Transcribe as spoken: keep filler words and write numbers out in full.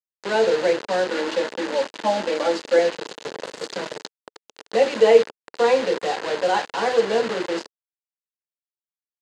brother, Ray Carter, and Jeffrey Wolf told me, I was graduate at the time. Maybe they framed it that way, but I, I remember this